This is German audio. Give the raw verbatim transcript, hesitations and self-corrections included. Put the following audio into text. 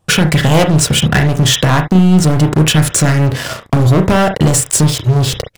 Gräben zwischen einigen Staaten soll die Botschaft sein, Europa lässt sich nicht